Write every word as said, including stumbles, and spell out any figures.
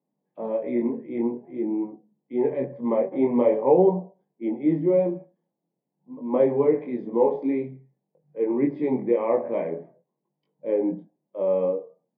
uh, in in in in at my in my home in Israel. My work is mostly enriching the archive and uh,